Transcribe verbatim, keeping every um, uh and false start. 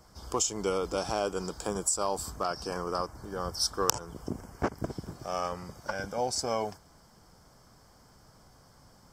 pushing the, the head and the pin itself back in without, you don't have to screw it in. Um, and also